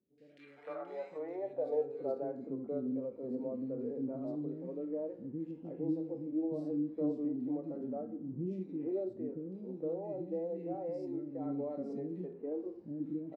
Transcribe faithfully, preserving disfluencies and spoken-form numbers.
A Toinha também dos radares trocando que ela foi de moto da Polícia Rodoviária, a gente já conseguiu uma redução do índice de mortalidade gigantesca. Então a ideia já é iniciar agora no mês de setembro